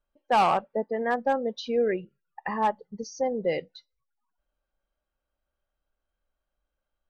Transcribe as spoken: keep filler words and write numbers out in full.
He thought that another meteorite had descended.